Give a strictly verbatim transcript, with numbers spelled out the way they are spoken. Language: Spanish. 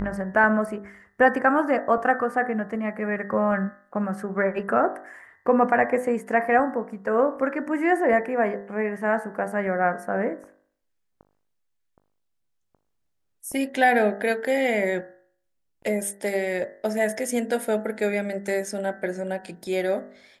nos sentamos y platicamos de otra cosa que no tenía que ver con como su breakup, como para que se distrajera un poquito, porque pues yo ya sabía que iba a regresar a su casa a llorar, ¿sabes? Sí, claro, creo que, este, o sea, es que siento feo porque obviamente es una persona que quiero